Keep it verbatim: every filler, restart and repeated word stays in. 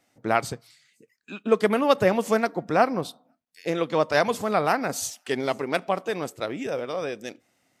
acoplarse. Lo que menos batallamos fue en acoplarnos. En lo que batallamos fue en las lanas, que en la primera parte de nuestra vida, ¿verdad? De, de,